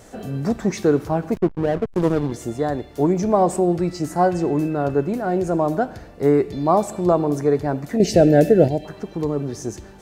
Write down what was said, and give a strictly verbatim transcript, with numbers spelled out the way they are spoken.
Bu tuşları farklı şekillerde kullanabilirsiniz. Yani oyuncu mouse olduğu için sadece oyunlarda değil, aynı zamanda e, mouse kullanmanız gereken bütün işlemlerde rahatlıkla kullanabilirsiniz.